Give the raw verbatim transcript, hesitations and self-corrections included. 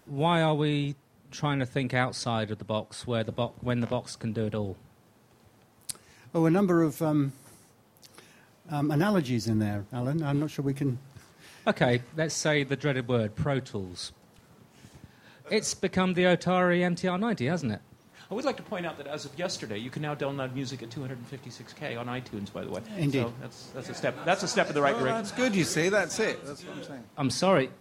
Why are we trying to think outside of the box where the bo- when the box can do it all? Oh, a number of um, um, analogies in there, Alan. I'm not sure we can... OK, let's say the dreaded word, Pro Tools. It's become the Atari M T R ninety, hasn't it? I would like to point out that as of yesterday, you can now download music at two fifty-six K on iTunes, by the way. Indeed. So that's, that's, a, step, that's a step in the right oh, direction. That's good, you see. That's it. That's what I'm saying. I'm sorry.